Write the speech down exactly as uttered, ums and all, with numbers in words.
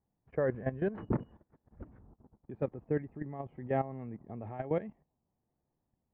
charge engine. Gets up to thirty-three miles per gallon on the on the highway.